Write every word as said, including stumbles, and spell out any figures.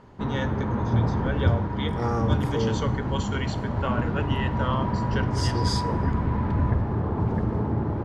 niente con insieme agli altri, ah, quando okay. invece so che posso rispettare la dieta cerco di sì, sì.